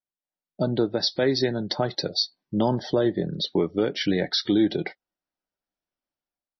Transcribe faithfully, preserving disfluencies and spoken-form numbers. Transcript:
Under Vespasian and Titus, non-Flavians were virtually excluded.